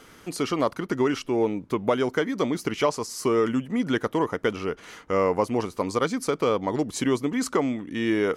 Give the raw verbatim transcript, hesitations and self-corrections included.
Он совершенно открыто говорит, что он болел ковидом и встречался с людьми, для которых, опять же, возможность там заразиться, это могло быть серьезным риском. И